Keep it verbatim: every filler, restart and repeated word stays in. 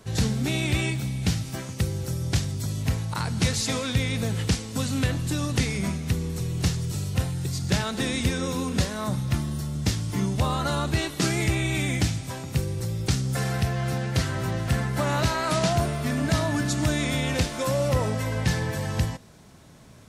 To me, I guess your leaving was meant to be. It's down to you now. You wanna be free. Well, I hope you know which way to go.